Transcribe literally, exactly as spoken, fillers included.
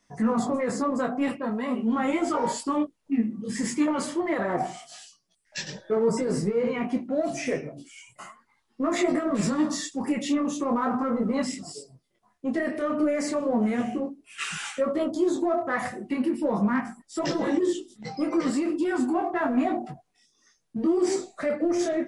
nós começamos a ter também uma exaustão dos sistemas funerários, para vocês verem a que ponto chegamos. Não chegamos antes porque tínhamos tomado providências. Entretanto, esse é o momento, eu tenho que esgotar, eu tenho que informar sobre o risco, inclusive de esgotamento dos recursos sanitários.